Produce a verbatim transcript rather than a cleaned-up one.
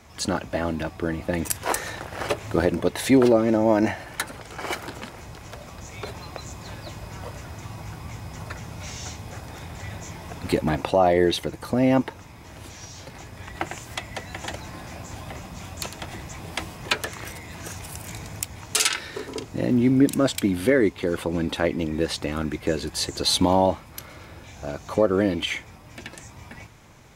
it's not bound up or anything. Go ahead and put the fuel line on. Get my pliers for the clamp. And you must be very careful when tightening this down because it's, it's a small uh, quarter inch.